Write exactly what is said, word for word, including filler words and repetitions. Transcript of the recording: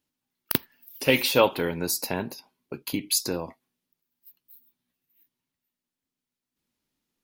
Take shelter in this tent, but keep still.